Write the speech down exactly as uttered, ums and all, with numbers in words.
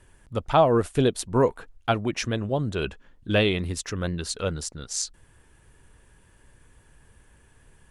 The power of Philip's brook, at which men wondered, lay in his tremendous earnestness.